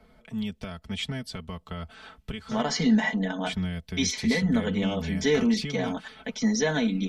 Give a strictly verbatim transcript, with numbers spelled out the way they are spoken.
не так. Начинает собака приходить, начинает вести себя активно,